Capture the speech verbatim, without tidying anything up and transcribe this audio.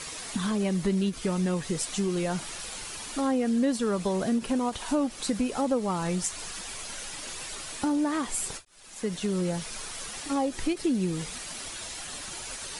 I am beneath your notice, Julia. I am miserable and cannot hope to be otherwise. Alas, said Julia, I pity you.